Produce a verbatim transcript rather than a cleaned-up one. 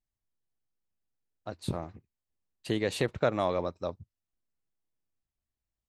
अच्छा, ठीक है, शिफ्ट करना होगा मतलब।